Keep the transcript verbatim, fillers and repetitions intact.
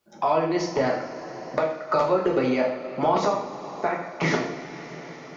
always there, but covered by a mass of fat tissue.